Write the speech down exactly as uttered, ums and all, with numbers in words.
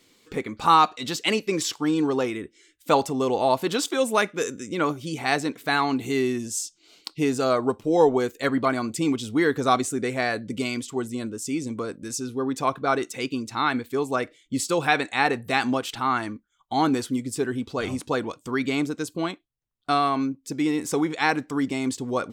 pick and pop, and just anything screen related felt a little off. It just feels like the, the you know, he hasn't found his his uh, rapport with everybody on the team, which is weird because obviously they had the games towards the end of the season, but this is where we talk about it taking time. It feels like you still haven't added that much time on this when you consider he played, no. he's played what, three games at this point um, to be in it. So we've added three games to what